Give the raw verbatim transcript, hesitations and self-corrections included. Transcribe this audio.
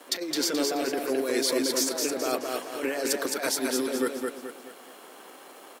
contagious in a lot of different ways, so I'm excited about what it has the capacity to deliver.